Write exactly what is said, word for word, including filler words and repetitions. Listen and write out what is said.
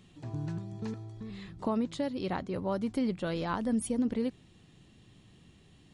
Komičar i radiovoditelj Joey Adams jednom prilikom